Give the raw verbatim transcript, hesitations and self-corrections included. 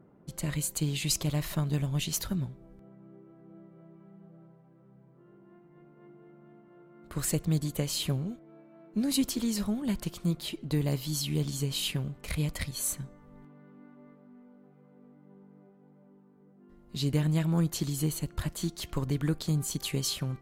à rester jusqu'à la fin de l'enregistrement. Pour cette méditation, nous utiliserons la technique de la visualisation créatrice. J'ai dernièrement utilisé cette pratique pour débloquer une situation